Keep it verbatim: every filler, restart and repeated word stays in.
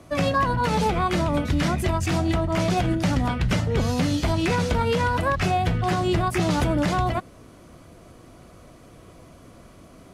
今まであの日のつらしを見覚えれるかな。もういいかいやんかいやだって思い出すのはその顔だ。